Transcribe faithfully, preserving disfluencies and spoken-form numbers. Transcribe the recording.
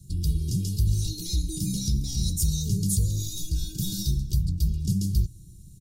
Hallelujah, mẹ́ta ò tó rárá.